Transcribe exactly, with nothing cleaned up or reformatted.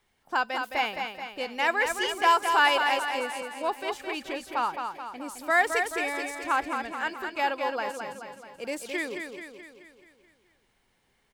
Club and Fang. He had never seen dogs fight as these wolfish creatures fought, and his first experience taught him an unforgettable lesson. It is true.